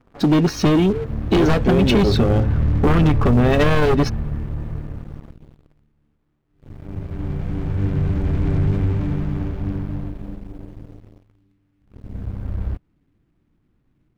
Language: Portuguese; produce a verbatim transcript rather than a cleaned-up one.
deles serem exatamente único, isso, né? Único, né? Eles